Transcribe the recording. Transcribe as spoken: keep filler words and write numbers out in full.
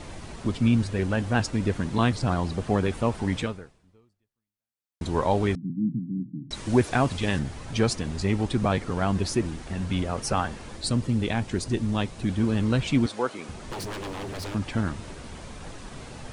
Which means they led vastly different lifestyles before they fell for each other. Those were always without Jen, Justin is able to bike around the city and be outside, something the actress didn't like to do unless she was working on term.